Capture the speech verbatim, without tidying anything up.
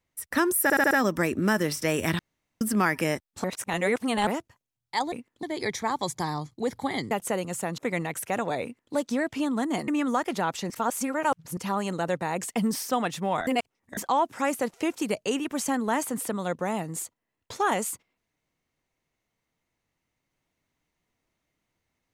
Come celebrate Mother's Day at Whole Foods Market. Elevate your travel style with Quinn. That's setting a sense for your next getaway. Like European linen, premium luggage options, zero Italian leather bags, and so much more. It's all priced at fifty to eighty percent less than similar brands. Plus,